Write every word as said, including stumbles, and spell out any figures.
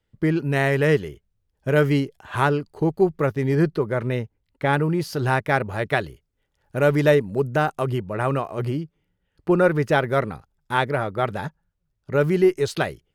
appeal न्यायालयले रवि हाल खोको प्रतिनिधित्व गर्ने कानुनी सल्लाहकार भएकाले रविलाई मुद्दा अघि बढाउनअघि पुनर्विचार गर्न आग्रह गर्दा रविले यसलाई